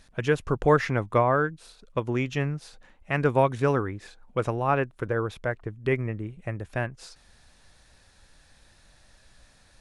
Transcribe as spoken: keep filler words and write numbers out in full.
A just proportion of guards, of legions, and of auxiliaries was allotted for their respective dignity and defense.